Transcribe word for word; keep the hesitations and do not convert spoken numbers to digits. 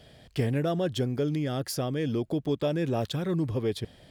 કેનેડામાં જંગલની આગ સામે લોકો પોતાને લાચાર અનુભવે છે.